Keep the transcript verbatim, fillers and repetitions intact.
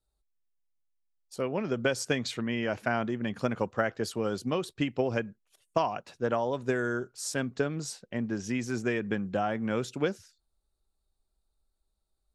So one of the best things for me I found even in clinical practice was most people had thought that all of their symptoms and diseases they had been diagnosed with